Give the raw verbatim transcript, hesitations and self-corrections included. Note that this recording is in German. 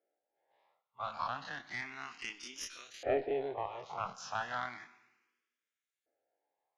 Man konnte demnach den Dienstgrad Feldwebel bereits nach zwei Jahren